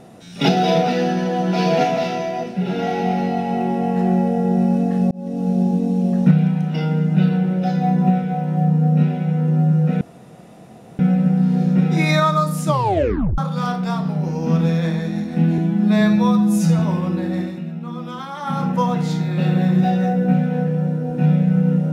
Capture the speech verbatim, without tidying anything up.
L'emozione non ha voce.